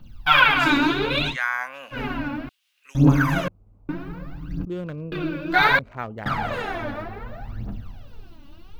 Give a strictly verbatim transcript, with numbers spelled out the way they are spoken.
ยังรู้ไหมเรื่องนั้นเป็นข่าวใหญ่